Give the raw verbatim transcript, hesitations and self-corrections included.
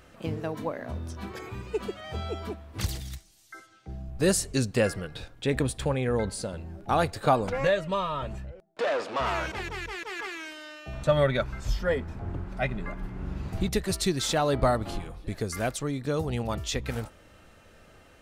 in the world. This is Desmond, Jacob's twenty-year-old son. I like to call him Desmond. Desmond. Tell me where to go. Straight. I can do that. He took us to the Chalet Barbecue because that's where you go when you want chicken and